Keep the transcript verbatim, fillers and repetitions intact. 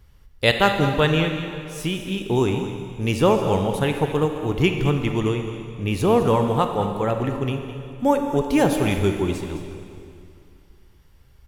এটা কোম্পানীৰ চি ই অ'ই নিজৰ কৰ্মচাৰীসকলক অধিক ধন দিবলৈ নিজৰ দৰমহা কম কৰা বুলি শুনি মই অতি আচৰিত হৈ পৰিছিলোঁ।